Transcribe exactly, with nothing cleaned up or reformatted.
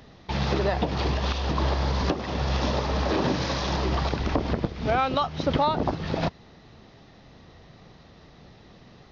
Look at that. We're on lops apart.